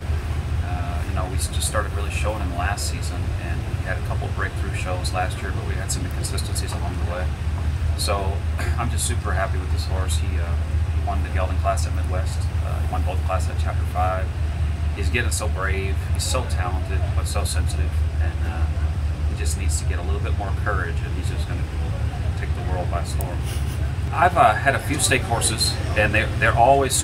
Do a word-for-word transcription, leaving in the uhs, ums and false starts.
Uh, you know, we just started really showing him last season, and we had a couple of breakthrough shows last year, but we had some inconsistencies along the way. So I'm just super happy with this horse. He, uh, he won the gelding class at Midwest. Uh, he won both classes at Chapter five. He's getting so brave. He's so talented, but so sensitive, and uh, he just needs to get a little bit more courage, and he's just going to take the world by storm. I've uh, had a few stake horses, and they're, they're always